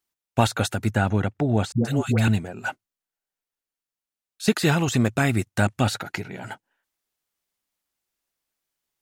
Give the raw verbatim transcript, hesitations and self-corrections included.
Paskasta pitää voida puhua sen oikealla nimellä. Siksi halusimme päivittää paskakirjan.